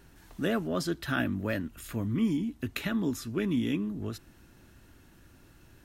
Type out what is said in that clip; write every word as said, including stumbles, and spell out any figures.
There was a time when, for me, a camel's whinnying was